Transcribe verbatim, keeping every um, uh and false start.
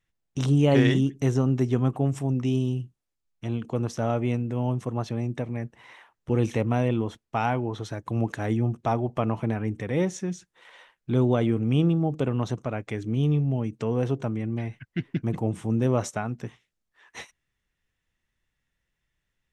Y Ok. ahí es donde yo me confundí en- cuando estaba viendo información en internet por el tema de los pagos, o sea, como que hay un pago para no generar intereses, luego hay un mínimo, pero no sé para qué es mínimo y todo eso también me, me confunde bastante.